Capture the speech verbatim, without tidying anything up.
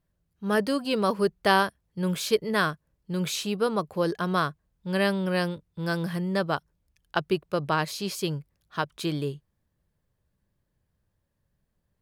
ꯃꯗꯨꯒꯤ ꯃꯍꯨꯠꯇ ꯅꯨꯡꯁꯤꯠꯅ ꯅꯨꯡꯁꯤꯕ ꯃꯈꯣꯜ ꯑꯃ ꯉ꯭ꯔꯪ ꯉ꯭ꯔꯪ ꯉꯪꯍꯟꯅꯕ ꯑꯄꯤꯛꯄ ꯕꯥꯁꯤꯁꯤꯡ ꯍꯥꯞꯆꯤꯜꯂꯤ꯫